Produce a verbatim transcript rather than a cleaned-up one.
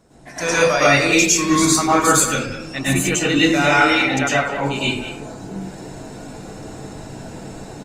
by H. Bruce Humberston, and featured Lynn Valley and Jeff Oakey.